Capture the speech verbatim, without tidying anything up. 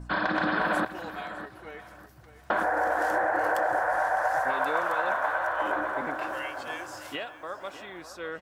Pull him out real quick. How you doing, brother? Yep, burnt my shoes, sir.